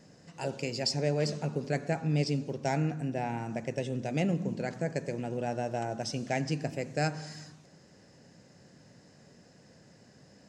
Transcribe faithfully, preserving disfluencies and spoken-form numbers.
El que ja sabeu és el contracte més important d'aquest Ajuntament, un contracte que té una durada de cinc anys i que afecta